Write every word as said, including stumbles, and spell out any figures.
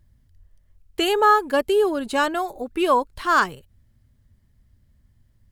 તેમાં ગતિઊર્જાનો ઉપયોગ થાય.